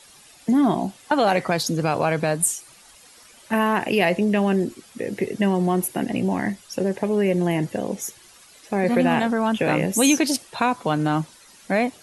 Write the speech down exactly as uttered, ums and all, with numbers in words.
No. I have a lot of questions about waterbeds. Uh, yeah, I think no one no one wants them anymore. So they're probably in landfills. Sorry Does for that. Never want Joyous. Them? Well, you could just pop one though, right?